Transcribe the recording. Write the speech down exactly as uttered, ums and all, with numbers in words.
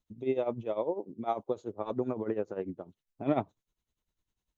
भी आप जाओ, मैं आपको सिखा दूंगा बढ़िया सा एकदम, है ना।